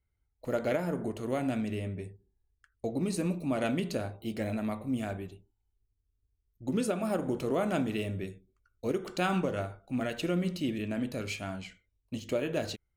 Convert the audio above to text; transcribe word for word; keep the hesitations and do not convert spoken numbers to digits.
kuragara aha ruguuto rwa Namirembe ogumizemu kumara mita igana na makumi abiri. Gumizamu aha ruguuto rwa Namirembe ori kutambura kumara kilomita ibiri na mita rushanju nikitwara edakika